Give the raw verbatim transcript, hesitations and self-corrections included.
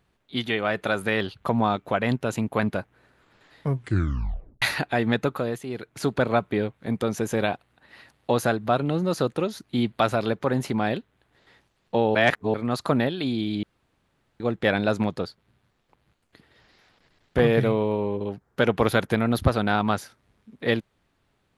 y yo iba detrás de él, como a cuarenta, cincuenta. Ok. Ahí me tocó decir súper rápido, entonces era o salvarnos nosotros y pasarle por encima a él, o irnos con él y golpearan las motos. Ok. Pero, pero por suerte no nos pasó nada más. Él